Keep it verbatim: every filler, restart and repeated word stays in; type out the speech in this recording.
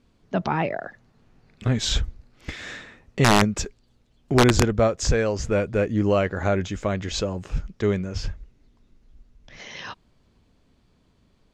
the buyer. Nice. And what is it about sales that, that you like, or how did you find yourself doing this?